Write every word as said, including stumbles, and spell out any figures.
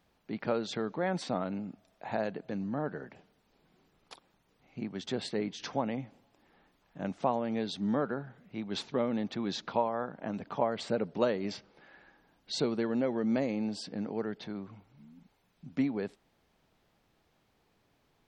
because her grandson had been murdered. He was just age twenty, and following his murder, he was thrown into his car, and the car set ablaze. So there were no remains in order to be with.